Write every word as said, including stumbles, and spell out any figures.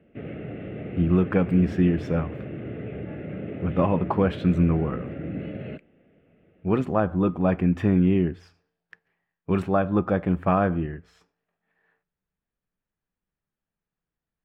You look up and you see yourself with all the questions in the world. What does life look like in ten years? What does life look like in five years?